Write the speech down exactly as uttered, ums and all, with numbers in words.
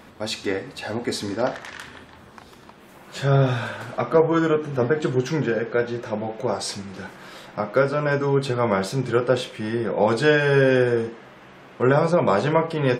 맛있게 잘 먹겠습니다. 자, 아까 보여드렸던 단백질 보충제까지 다 먹고 왔습니다. 아까 전에도 제가 말씀드렸다시피 어제 원래 항상 마지막 끼니에